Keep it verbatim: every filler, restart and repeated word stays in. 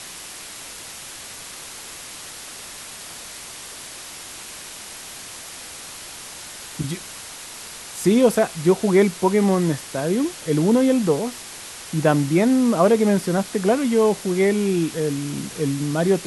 Yo, sí, o sea, yo jugué el Pokémon Stadium, el uno y el dos. Y también, ahora que mencionaste, claro, yo jugué el, el, el Mario